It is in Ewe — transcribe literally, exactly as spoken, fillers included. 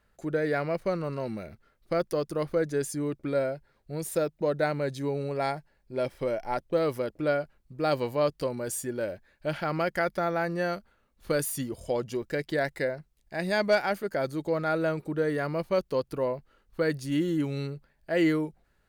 ku ɖe yame ƒe nɔnɔme ƒe tɔtrɔ ƒe dzesiwo kple ŋusẽkpɔɖeamedziwo ŋu la le ƒe akpe eve kple blaeve-vɔ-etɔ̃ me si le xexea me katã la nye ƒe si xɔ dzo kekeake. Ehiã be Afrika dukɔwo nalé ŋku ɖe yame ƒe tɔtrɔ ƒe dziyiyi ŋu eye